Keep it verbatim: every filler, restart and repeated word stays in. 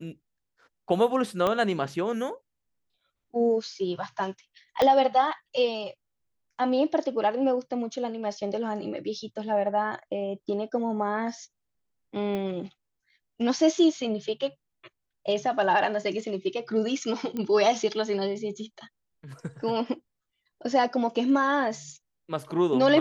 ¿Cómo ha evolucionado la animación, no? Uh, sí, bastante. A La verdad, eh, a mí en particular me gusta mucho la animación de los animes viejitos, la verdad, eh, tiene como más, mm, no sé si signifique esa palabra, no sé qué significa crudismo, voy a decirlo si no sé si exista. Como, o sea, como que es más, Más crudo, no le,